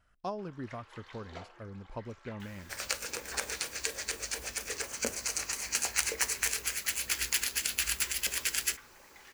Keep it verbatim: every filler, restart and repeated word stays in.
All LibriVox recordings are in the public domain.